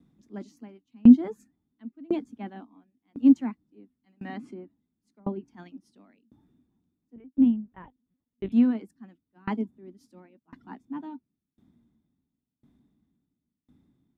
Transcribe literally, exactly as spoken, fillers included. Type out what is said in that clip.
legislative changes and putting it together on an interactive and immersive scrolly-telling story. So this means that the viewer is kind of guided through the story of Black Lives Matter.